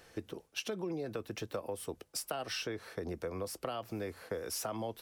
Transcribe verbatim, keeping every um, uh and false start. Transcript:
bytu. Szczególnie dotyczy to osób starszych, niepełnosprawnych, samotnych.